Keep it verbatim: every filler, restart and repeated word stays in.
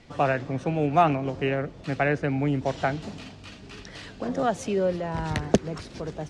para el consumo humano, lo que me parece muy importante. ¿Cuánto ha sido la, la exportación?